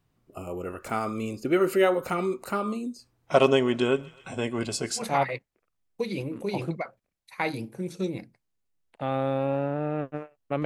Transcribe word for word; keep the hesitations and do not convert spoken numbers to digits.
uh, whatever calm means. Did we ever figure out what calm calm means? I don't think we did. I think we just ผู้ชาย accept. ผู้หญิงผู้หญิงคือแบบชายหญิงครึ่งๆอ่ะ เอ่อ